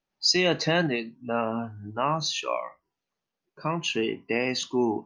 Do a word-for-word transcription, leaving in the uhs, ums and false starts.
She attended the North Shore Country Day School.